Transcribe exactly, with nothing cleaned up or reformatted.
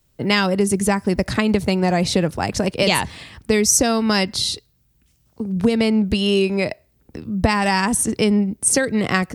now it is exactly the kind of thing that I should have liked. Like it's, yeah. there's so much women being badass in certain ac-